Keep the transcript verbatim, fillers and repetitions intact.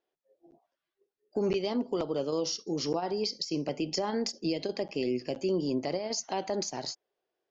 Convidem col·laboradors, usuaris, simpatitzants i a tot aquell que tingui interès a atansar-s'hi.